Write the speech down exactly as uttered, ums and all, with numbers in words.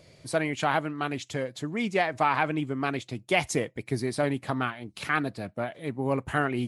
something which I haven't managed to, to read yet. In fact, I haven't even managed to get it because it's only come out in Canada, but it will apparently